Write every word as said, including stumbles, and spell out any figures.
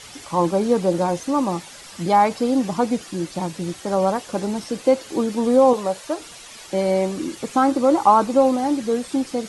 kavgayı yadırgarsın ama bir erkeğin daha güçlüyken fiziksel olarak kadına şiddet uyguluyor olması e, sanki böyle adil olmayan bir dövüşün içerisinde